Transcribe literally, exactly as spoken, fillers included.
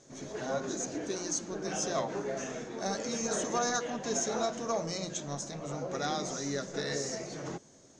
que tem esse potencial. E isso vai acontecer naturalmente, nós temos um prazo aí até